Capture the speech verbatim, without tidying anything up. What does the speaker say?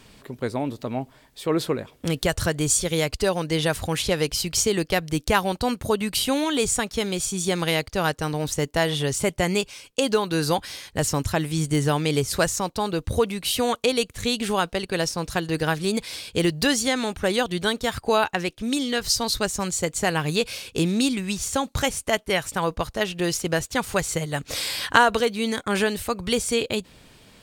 qu'on présente notamment sur le solaire. Et quatre des six réacteurs ont déjà franchi avec succès le cap des quarante ans de production. Les cinquième et sixième réacteurs atteindront cet âge cette année et dans deux ans. La centrale vise désormais les soixante ans de production électrique. Je vous rappelle que la centrale de Gravelines est le deuxième employeur du Dunkerquois avec mille neuf cent soixante-sept salariés et mille huit cents prestataires. C'est un reportage de Sébastien Foissel. À Brédune, un jeune phoque blessé a été